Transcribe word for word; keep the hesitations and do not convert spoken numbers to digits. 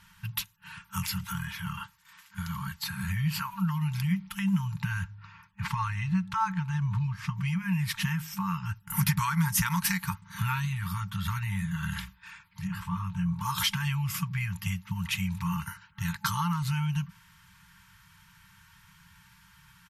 Altså, der er så et hus og et lytrin und ich fahre jeden Tag an dem Haus vorbei, wenn ich ins Geschäft fahre. Und die Bäume haben Sie auch mal gesehen? Nein, das habe ich... Ich fahre an dem Bachsteinhaus vorbei und dort wohnt scheinbar der Kahn, also wieder...